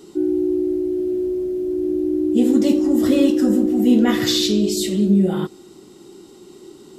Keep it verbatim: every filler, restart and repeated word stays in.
Et vous découvrez que vous pouvez marcher sur les nuages.